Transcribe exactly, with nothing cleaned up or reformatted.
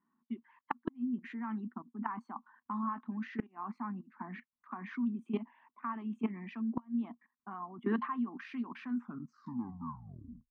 它不仅仅是让你捧腹大笑，然后它同时也要向你传传输一些他的一些人生观念。呃，我觉得它有是有深层次的。